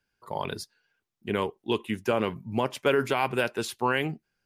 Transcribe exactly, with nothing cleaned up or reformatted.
on is, you know, look, you've done a much better job of that this spring.